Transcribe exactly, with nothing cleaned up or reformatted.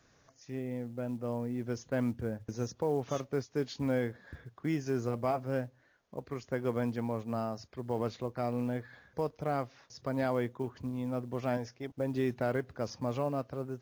akcji będą i występy zespołów artystycznych, quizy, zabawy. Oprócz tego będzie można spróbować lokalnych potraw, wspaniałej kuchni nadbożańskiej. Będzie i ta rybka smażona tradycyjna.